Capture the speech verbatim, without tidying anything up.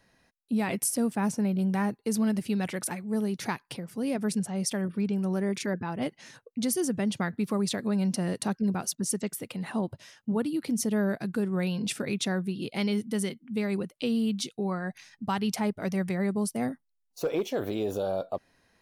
Yeah, it's so fascinating. That is one of the few metrics I really track carefully ever since I started reading the literature about it. Just as a benchmark, before we start going into talking about specifics that can help, what do you consider a good range for H R V? And is, does it vary with age or body type? Are there variables there? So H R V is a, a